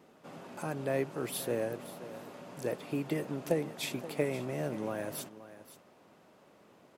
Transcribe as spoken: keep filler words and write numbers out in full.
A neighbor said that he didn't think she came in last night.